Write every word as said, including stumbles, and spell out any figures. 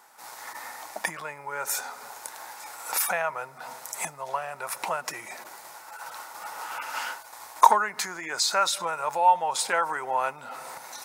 dealing with famine in the land of plenty. According to the assessment of almost everyone,